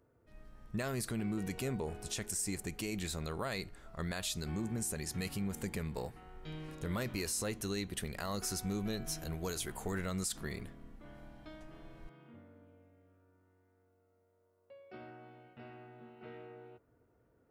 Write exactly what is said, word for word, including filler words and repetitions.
Now he's going to move the gimbal to check to see if the gauges on the right are matching the movements that he's making with the gimbal. There might be a slight delay between Alex's movements and what is recorded on the screen.